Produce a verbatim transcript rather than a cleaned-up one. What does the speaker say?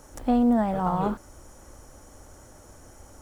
ตัวเองเหนื่อยเหรอ